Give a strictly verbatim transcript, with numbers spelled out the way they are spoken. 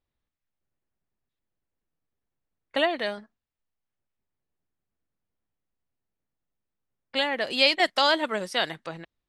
Claro, claro. Y hay de todas las profesiones, pues, ¿no?